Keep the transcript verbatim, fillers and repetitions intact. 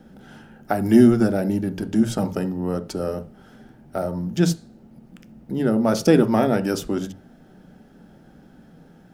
I knew that I needed to do something, but uh, um, just, you know, my state of mind, I guess, was